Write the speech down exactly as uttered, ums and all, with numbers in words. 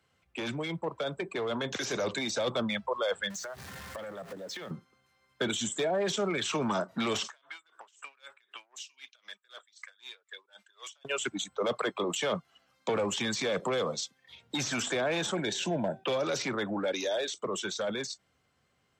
que es muy importante, que obviamente será utilizado también por la defensa para la apelación. Pero si usted a eso le suma los cambios de postura que tuvo súbitamente la Fiscalía, que durante dos años solicitó la precaución por ausencia de pruebas, y si usted a eso le suma todas las irregularidades procesales